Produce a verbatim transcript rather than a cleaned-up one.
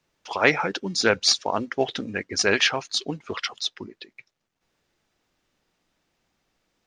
Freiheit und Selbstverantwortung in der Gesellschafts- und Wirtschaftspolitik.